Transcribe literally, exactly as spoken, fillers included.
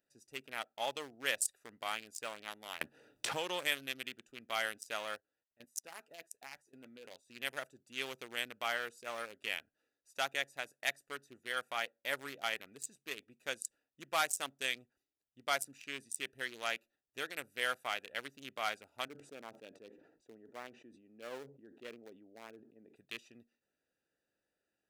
has taken out all the risk from buying and selling online. Total anonymity between buyer and seller. And StockX acts in the middle, so you never have to deal with a random buyer or seller again. StockX has experts who verify every item. This is big because you buy something, you buy some shoes, you see a pair you like, they're going to verify that everything you buy is one hundred percent authentic. So when you're buying shoes, you know you're getting what you wanted in the condition